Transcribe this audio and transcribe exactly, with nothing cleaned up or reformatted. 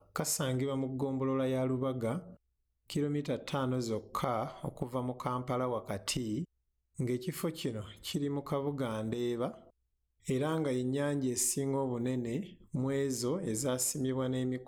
kasangibwa mu ggombolola ya Lubaga kilomita ttaano zokka okuva mu Kampala wakati, ng'ekifo kino kiri mu kabuga Ndeeba era nga y'ennyanja esinga obunene mu ezo ezaasimibwa n'emikono